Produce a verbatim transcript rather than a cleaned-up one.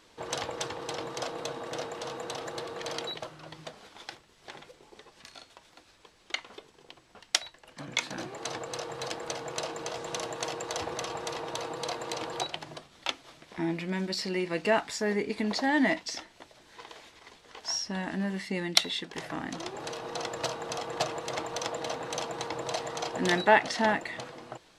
And remember to leave a gap so that you can turn it. So another few inches should be fine. And then back tack